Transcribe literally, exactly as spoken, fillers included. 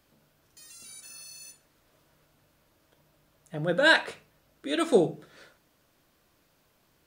And we're back. Beautiful.